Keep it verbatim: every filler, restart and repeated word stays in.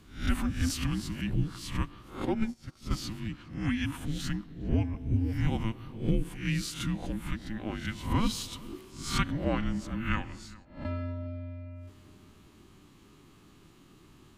Different instruments of the orchestra coming successively, reinforcing one or the other of these two conflicting ideas. First, the second violins and violas.